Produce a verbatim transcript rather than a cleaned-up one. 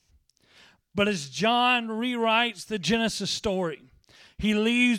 But as John rewrites the Genesis story, he leaves